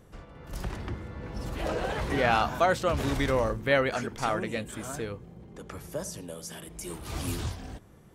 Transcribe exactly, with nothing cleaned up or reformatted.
Yeah, Firestorm and Blue Beetle are very underpowered against these two. The professor knows how to deal with you.